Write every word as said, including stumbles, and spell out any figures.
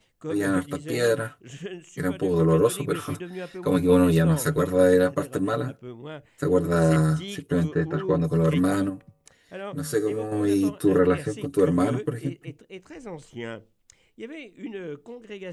Como habían te hartas disais, piedras, je ne suis era un pas poco devenu doloroso, catholique, mais pero je suis devenu un peu como que uno ya no se protestant, acuerda de las partes malas, un peu moins se acuerda sceptique simplemente de estar ou, jugando ou con los hermanos. critique. Alors, No sé et mon cómo, point y d'abord, tu un fait relación assez con tus hermanos, curieux por et, ejemplo. et- et très ancien. Il y avait une congrégation